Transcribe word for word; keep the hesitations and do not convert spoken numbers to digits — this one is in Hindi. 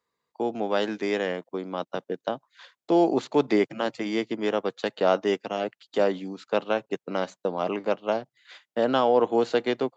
को मोबाइल दे रहे हैं कोई माता-पिता, तो उसको देखना चाहिए कि मेरा बच्चा क्या देख रहा है, क्या यूज़ कर रहा है, कितना इस्तेमाल कर रहा है, है ना? और हो सके तो